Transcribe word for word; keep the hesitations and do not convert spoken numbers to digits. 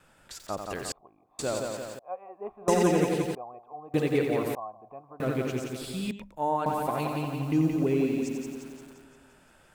up there. So uh, this is only going to keep going. It's only going to get more fun. The Denver Nuggets just keep on finding new ways